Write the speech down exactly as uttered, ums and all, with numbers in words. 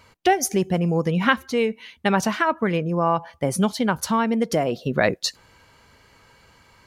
Don't sleep any more than you have to. No matter how brilliant you are, there's not enough time in the day, he wrote.